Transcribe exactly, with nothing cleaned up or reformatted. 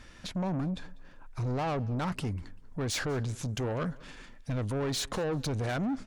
At this moment, a loud knocking was heard at the door, and a voice called to them,